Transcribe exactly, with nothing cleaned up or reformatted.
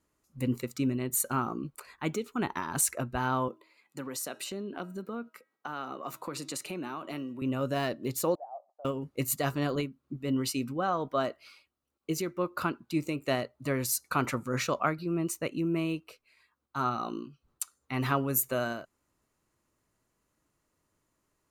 been fifty minutes. Um, I did want to ask about the reception of the book. Uh, of course, it just came out, and we know that it's sold out, so it's definitely been received well. But is your book? Con- do you think that there's controversial arguments that you make? Um, and how was the